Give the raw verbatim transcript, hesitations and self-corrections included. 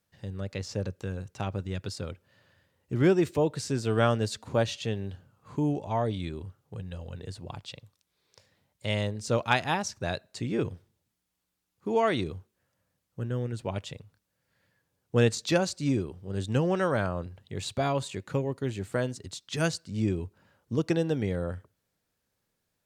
And like I said at the top of the episode, it really focuses around this question, who are you when no one is watching? And so I ask that to you. Who are you when no one is watching? When it's just you, when there's no one around, your spouse, your coworkers, your friends, it's just you looking in the mirror.